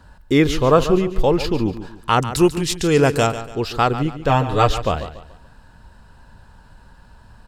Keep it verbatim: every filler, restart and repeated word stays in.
এর সরাসরি ফলস্বরূপ আর্দ্রপৃষ্ঠ এলাকা ও সার্বিক টান হ্রাস পায়।